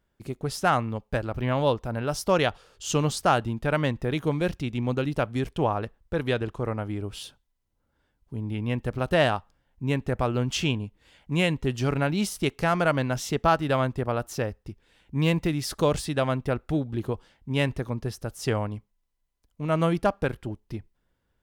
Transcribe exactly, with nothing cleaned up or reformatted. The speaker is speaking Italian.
che quest'anno, per la prima volta nella storia, sono stati interamente riconvertiti in modalità virtuale per via del coronavirus. Quindi niente platea, niente palloncini, niente giornalisti e cameraman assiepati davanti ai palazzetti, niente discorsi davanti al pubblico, niente contestazioni. Una novità per tutti.